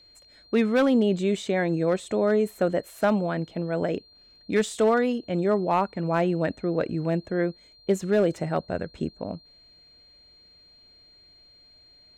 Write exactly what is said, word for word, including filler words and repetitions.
We really need you sharing your stories so that someone can relate. Your story and your walk and why you went through what you went through is really to help other people.